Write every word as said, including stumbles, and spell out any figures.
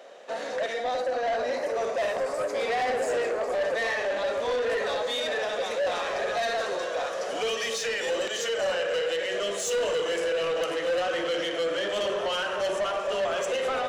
È rimasto veramente contento. Firenze è bella, la torre da vivere, da visitare, è bella tutta. Lo dicevo, lo dicevo eh, perché non solo queste erano particolari perché correvano, ma hanno fatto Stefano.